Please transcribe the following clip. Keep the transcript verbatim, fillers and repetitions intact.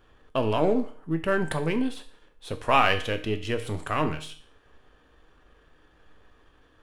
"Alone?" returned Calenus, surprised at the Egyptian's calmness.